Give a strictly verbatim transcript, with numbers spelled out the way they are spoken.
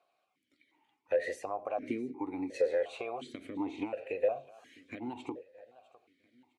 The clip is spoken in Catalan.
El sistema operatiu organitza els arxius de forma jeràrquica en una estructura